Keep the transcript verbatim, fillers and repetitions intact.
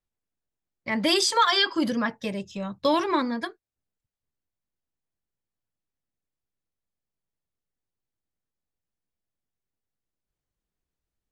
Yani değişime ayak uydurmak gerekiyor. Doğru mu anladım?